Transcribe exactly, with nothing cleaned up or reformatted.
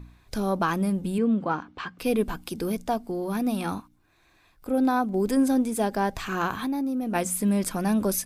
더 많은 미움과 박해를 받기도 했다고 하네요. 그러나 모든 선지자가 다 하나님의 말씀을 전한 것은